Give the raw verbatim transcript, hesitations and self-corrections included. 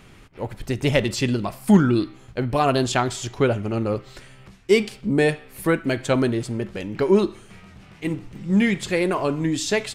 Okay, det, det her, det tillede mig fuldt ud. At vi brænder den chance, så kunne han på noget noget. Ikke med Fred McTominay som midtbanen. Gå ud. En ny træner og en ny seks.